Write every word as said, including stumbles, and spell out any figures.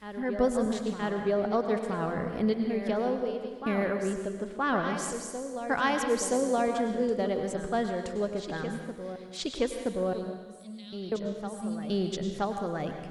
At her bosom she had a real elderflower, and in her yellow waving hair a wreath of the flowers. Her eyes were so large and blue that it was a pleasure to look at them. She kissed the boy, age and felt alike.